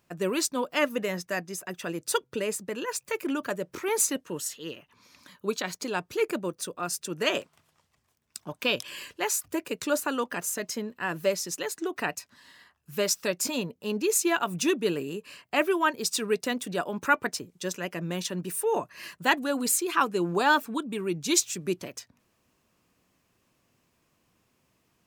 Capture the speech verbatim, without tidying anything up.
There is no evidence that this actually took place, but let's take a look at the principles here, which are still applicable to us today. Okay, let's take a closer look at certain uh, verses. Let's look at verse thirteen. In this year of Jubilee, everyone is to return to their own property, just like I mentioned before. That way we see how the wealth would be redistributed.